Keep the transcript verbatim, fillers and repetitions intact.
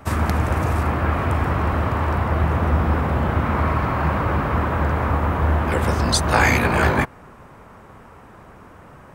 Everything's dying around me.